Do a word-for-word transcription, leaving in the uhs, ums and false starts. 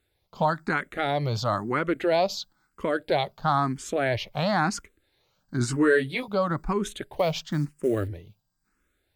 Clark dot com is our web address. Clark dot com slash ask is where you go to post a question for me.